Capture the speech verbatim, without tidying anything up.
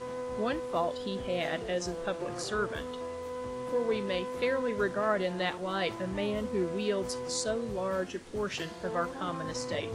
One fault he had as a public servant, for we may fairly regard in that light a man who wields so large a portion of our common estate.